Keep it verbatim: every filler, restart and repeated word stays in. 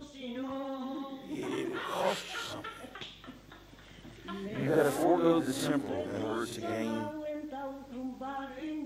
You gotta forego the simple in order to gain